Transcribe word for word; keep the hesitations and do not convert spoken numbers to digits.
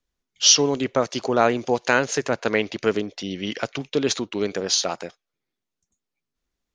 Sono di particolare importanza i trattamenti preventivi a tutte le strutture interessate.